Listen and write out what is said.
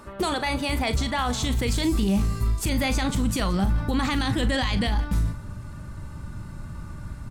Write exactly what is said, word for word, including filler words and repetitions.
弄了半天才知道是随身碟。现在相处久了，我们还蛮合得来的。